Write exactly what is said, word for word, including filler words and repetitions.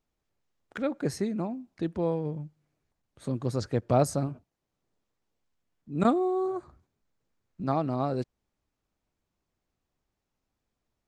Creo que sí, ¿no? Tipo, son cosas que pasan. No, no, no. de-